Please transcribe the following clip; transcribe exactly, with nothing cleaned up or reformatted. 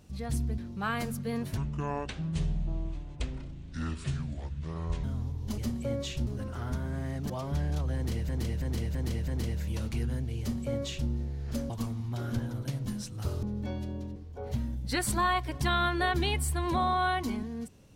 Just be- mine's been forgotten. If you are now an inch, then I'm wild. And if and if and if and if and if you're giving me an inch or a mile in this love, just like a dawn that meets the morning.